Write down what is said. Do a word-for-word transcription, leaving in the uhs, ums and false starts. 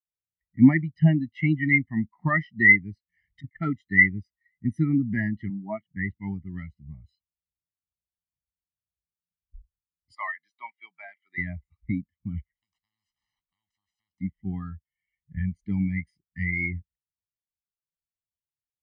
It might be time to change your name from Crush Davis to Coach Davis and sit on the bench and watch baseball with the rest of us. Sorry, just don't feel bad for the athlete when fifty-four and still makes a